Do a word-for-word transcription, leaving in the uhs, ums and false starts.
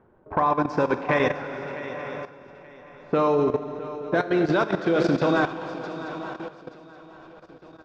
province of Achaia. So that means nothing to us until now.